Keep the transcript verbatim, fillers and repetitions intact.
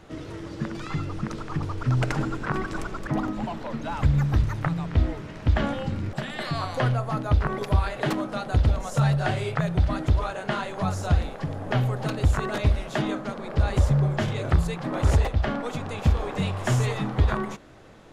Acorda, vagabundo, vai levantar da cama, sai daí, pega o mate, o guaraná e o açaí, pra fortalecer a energia, pra aguentar esse bom dia que eu sei que vai ser. Hoje tem show e tem que ser melhor que o